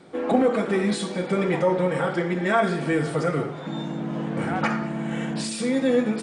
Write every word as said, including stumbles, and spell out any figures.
Como eu cantei isso tentando imitar o Donny Hathaway milhares de vezes, fazendo...